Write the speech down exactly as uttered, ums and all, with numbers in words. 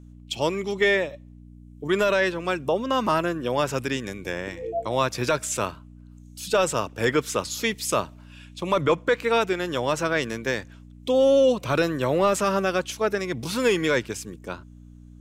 전국에 우리나라에 정말 너무나 많은 영화사들이 있는데 영화 제작사, 투자사, 배급사, 수입사 정말 몇백 개가 되는 영화사가 있는데 또 다른 영화사 하나가 추가되는 게 무슨 의미가 있겠습니까?